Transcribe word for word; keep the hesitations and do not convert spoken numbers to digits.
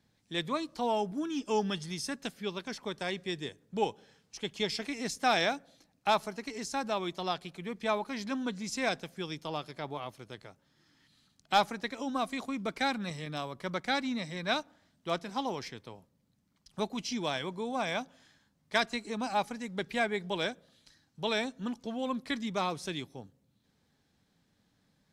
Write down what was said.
لە دوای تەواوبوونی ئەو مەجلیسە تەفویڵەکەش کۆتایی پێدێ بۆ چکە کێشەکە ئێستایە ئافرەتەکە ئێستا داوای تەلاقی کردو پیاوەکەش لەم مەجلیسەیە تەفویڵی تەلاقەکە بۆ ئافرەتەکە ئافرەتەکە ئەو مافی خۆی بەکار نەهێناوە کە بەکاری نەهێنا دواتر هەڵەوەشێتەوە وەکو چی وایە وەگە وایە کاتێک ئێمە ئافرەتێک بە پیاوێک بڵێ بڵێ من قبوڵم کردی بە هاوسەری خۆم